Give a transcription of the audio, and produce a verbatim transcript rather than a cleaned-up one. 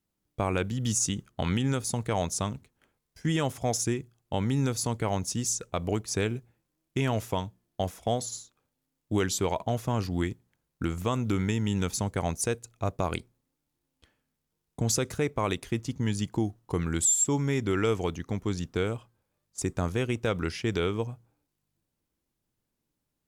par la B B C en mille neuf cent quarante-cinq, puis en français en mille neuf cent quarante-six à Bruxelles et enfin en France où elle sera enfin jouée le vingt-deux mai mille neuf cent quarante-sept à Paris. Consacré par les critiques musicaux comme le sommet de l'œuvre du compositeur, c'est un véritable chef-d'œuvre